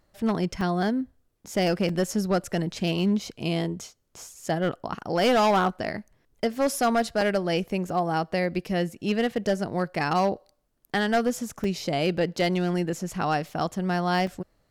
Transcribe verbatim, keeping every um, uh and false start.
Definitely tell him, say, okay, this is what's going to change, and set it, lay it all out there. It feels so much better to lay things all out there, because even if it doesn't work out, and I know this is cliche, but genuinely this is how I felt in my life.